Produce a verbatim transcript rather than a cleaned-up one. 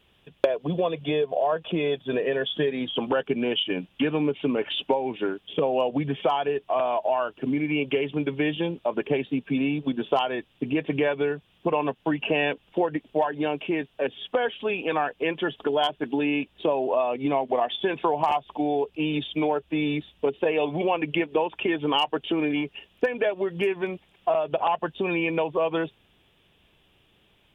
that we want to give our kids in the inner city some recognition, give them some exposure. So uh, we decided, uh, our community engagement division of the K C P D, we decided to get together, put on a free camp for, the, for our young kids, especially in our interscholastic league. So, uh, you know, with our Central High School, East, Northeast, but say uh, we wanted to give those kids an opportunity, same that we're giving uh, the opportunity in those others.